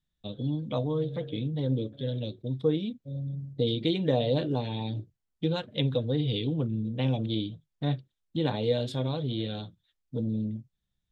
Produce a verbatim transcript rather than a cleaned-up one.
Ờ, cũng đâu có phát triển thêm được cho nên là cũng phí. Thì cái vấn đề á là trước hết em cần phải hiểu mình đang làm gì ha, với lại ờ, sau đó thì ờ, mình